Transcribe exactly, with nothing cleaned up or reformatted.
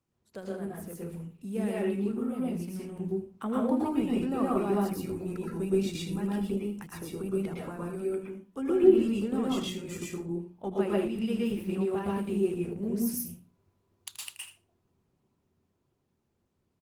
two thousand seven ìyá rẹ̀ ní Olúrẹ̀mí Tinubu, àwọn gómìnà ìpínlẹ̀ Ọ̀yọ́ àti Ògùn ní Ọ̀gbẹ́ni Ṣèyí Mákindé àti Ọ̀gbẹ́ni Dàpọ̀ Abíọ́dún, olórí ìlú ìpínlẹ̀ Ọ̀ṣun Òṣogbo, ọba ìbílẹ̀ Ifẹ̀ ní Ọba Adéyẹyè Ògúnwùsì.